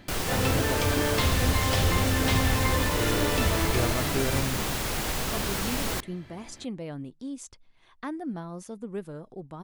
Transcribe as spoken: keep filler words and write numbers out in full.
Between Bastion Bay on the east and the mouths of the river or